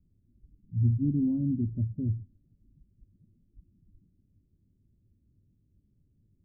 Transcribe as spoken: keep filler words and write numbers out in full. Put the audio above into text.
Did you rewind the cassette?